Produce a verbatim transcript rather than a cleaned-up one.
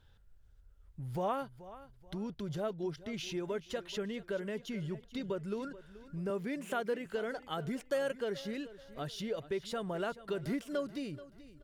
वा, तू तुझ्या गोष्टी शेवटच्या क्षणी करण्याची युक्ती बदलून नवीन सादरीकरण आधीच तयार करशील अशी अपेक्षा मला कधीच नव्हती.